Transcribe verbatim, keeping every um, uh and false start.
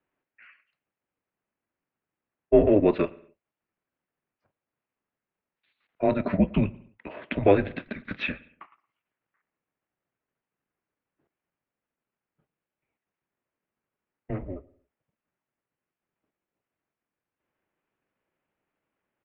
어, 어, 맞아. 아, 근데 그것도 돈 많이 들 텐데, 그치? 어, 어.